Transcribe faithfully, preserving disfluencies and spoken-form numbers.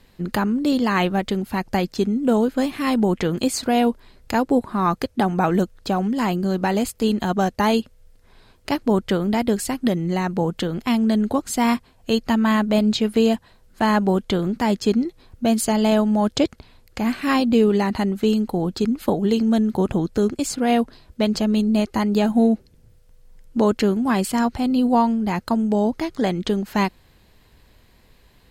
cấm đi lại và trừng phạt tài chính đối với hai bộ trưởng Israel, cáo buộc họ kích động bạo lực chống lại người Palestine ở bờ Tây. Các bộ trưởng đã được xác định là Bộ trưởng An ninh Quốc gia Itamar Ben-Gvir và Bộ trưởng Tài chính Bezalel Smotrich. Cả hai đều là thành viên của chính phủ liên minh của Thủ tướng Israel Benjamin Netanyahu. Bộ trưởng Ngoại giao Penny Wong đã công bố các lệnh trừng phạt.